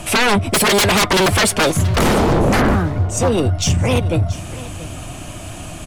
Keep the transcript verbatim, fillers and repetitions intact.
Failing is what never happened in the first place. Shit, tripping.